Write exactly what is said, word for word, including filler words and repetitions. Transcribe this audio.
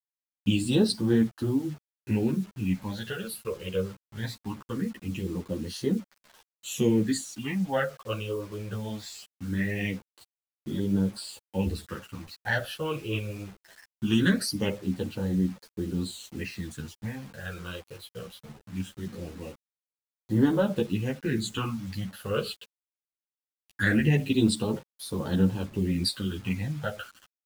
Easiest way to clone repositories from A W S code commit into your local machine. So this will work on your Windows, Mac, Linux, all those platforms. I have shown in Linux, but you can try with Windows machines as well and Mac as well. So this will all work. Remember that you have to install Git first. I already had Git installed, so I don't have to reinstall it again. But